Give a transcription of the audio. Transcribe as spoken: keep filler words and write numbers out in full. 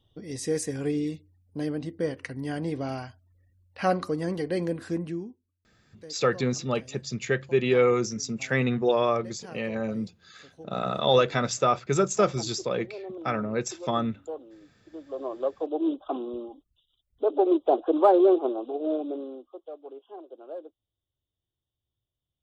โดยเอเชียเสรีในวันที่แปดกันยายนนี้ว่าท่านก็ยังอยากได้เงินคืนอยู่ start doing some like tips and trick videos and some training vlogs and uh, all that kind of stuff because that stuff is just like I don't know it's fun แล้วก็บ่มีทำแล้วบ่มีการเคลื่อนไหวอย่างหั่นน่ะบ่ฮู้มันเขาจะบริหารกันได้